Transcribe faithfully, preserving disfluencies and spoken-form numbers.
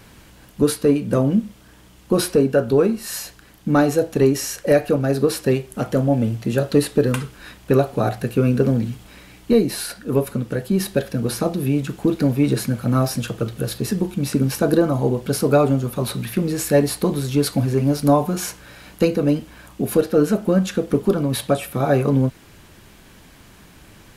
Gostei da um, gostei da dois, mas a três é a que eu mais gostei até o momento. E já estou esperando pela quarta, que eu ainda não li. E é isso, eu vou ficando por aqui, espero que tenham gostado do vídeo, curtam o vídeo, assinem o canal, assinem o Chapéu do Presto no Facebook, me sigam no Instagram, arroba Pressogaldi, onde eu falo sobre filmes e séries todos os dias com resenhas novas. Tem também o Fortaleza Quântica, procura no Spotify ou no